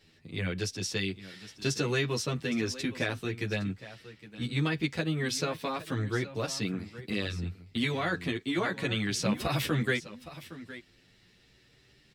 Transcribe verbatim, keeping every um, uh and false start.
You know, just to say, you know, just, to, just say, to label something as too Catholic, then, Catholic, then you, you might be cutting yourself off from great blessing, from great and blessing. you are you are cutting yourself off from great.